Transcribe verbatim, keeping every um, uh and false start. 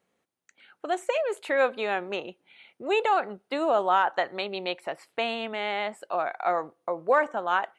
Well, the same is true of you and me. We don't do a lot that maybe makes us famous or, or, or worth a lot